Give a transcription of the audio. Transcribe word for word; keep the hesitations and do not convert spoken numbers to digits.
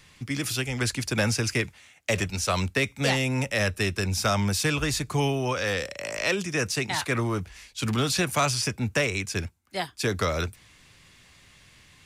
en billig forsikring ved at skifte til et andet selskab. Er det den samme dækning? Ja. Er det den samme selvrisiko? Alle de der ting ja. skal du... Så du bliver nødt til at faktisk sætte en dag af til det, ja. til at gøre det.